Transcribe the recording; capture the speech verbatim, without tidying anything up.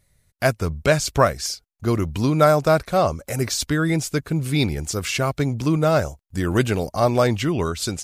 At the best price, go to Blue Nile dot com and experience the convenience of shopping Blue Nile, the original online jeweler since